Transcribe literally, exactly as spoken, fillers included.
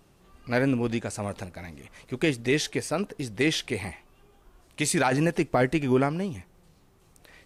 नरेंद्र मोदी का समर्थन करेंगे, क्योंकि इस देश के संत इस देश के हैं, किसी राजनीतिक पार्टी के गुलाम नहीं है।